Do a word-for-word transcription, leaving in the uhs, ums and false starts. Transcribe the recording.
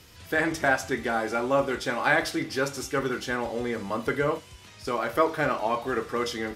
Fantastic guys, I love their channel. I actually just discovered their channel only a month ago, so I felt kind of awkward approaching them